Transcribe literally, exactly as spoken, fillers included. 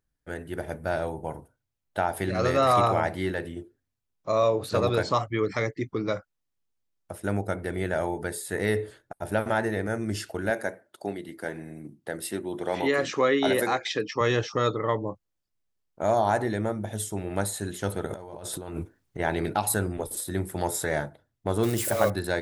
كمان دي بحبها قوي برضه، بتاع يعني فيلم بخيت انا وعديلة دي. اه افلامه وسلام يا كانت صاحبي والحاجات دي كلها. افلامه كانت جميلة قوي، بس ايه، افلام عادل امام مش كلها كانت كوميدي، كان تمثيل ودراما فيها وكده على شوية فكرة. اكشن شوية شوية دراما. اه، عادل امام بحسه ممثل شاطر قوي اصلا، يعني من احسن الممثلين في مصر يعني، ما اظنش في اه حد زيه.